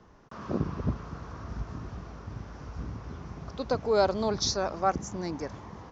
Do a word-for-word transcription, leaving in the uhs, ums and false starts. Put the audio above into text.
кто такой арнольд шварценеггер